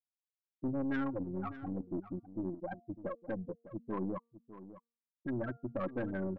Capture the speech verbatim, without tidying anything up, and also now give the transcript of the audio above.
今天呢，我们要谈的主题是牙齿矫正的副作用。那牙齿矫正呢，